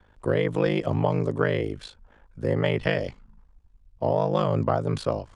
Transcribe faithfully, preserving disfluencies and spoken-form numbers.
Gravely among the graves, they made hay, all alone by themselves.